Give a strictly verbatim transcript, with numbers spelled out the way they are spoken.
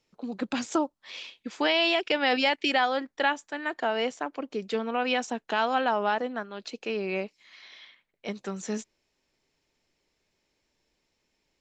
Como que pasó. Y fue ella que me había tirado el trasto en la cabeza porque yo no lo había sacado a lavar en la noche que llegué. Entonces,